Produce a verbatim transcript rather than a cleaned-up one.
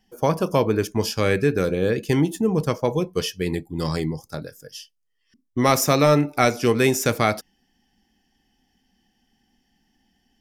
صفات قابلش مشاهده داره که میتونه متفاوت باشه بین گونه‌های مختلفش. مثلا از جمله این صفات